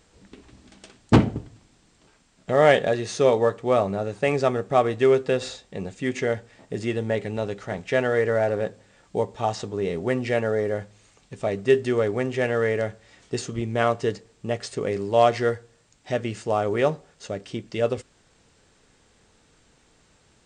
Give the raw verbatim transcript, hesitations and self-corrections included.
Alright, as you saw, it worked well. Now the things I'm going to probably do with this in the future is either make another crank generator out of it or possibly a wind generator. If I did do a wind generator, this would be mounted next to a larger heavy flywheel, so I'd keep the other